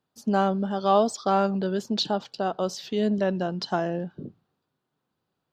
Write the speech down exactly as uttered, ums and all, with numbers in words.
Es nahmen herausragende Wissenschaftler aus vielen Ländern teil.